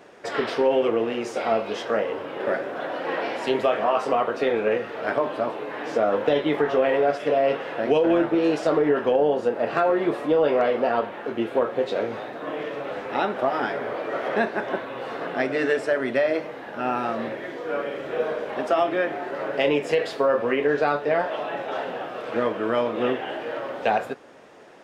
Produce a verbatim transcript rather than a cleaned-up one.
Control the release of the strain. Correct. Seems like an awesome opportunity. I hope so. So thank you for joining us today. Thanks what would be some of your goals, and, and how are you feeling right now before pitching? I'm fine. I do this every day. Um, it's all good. Any tips for our breeders out there? Grow Gorilla Glue. That's the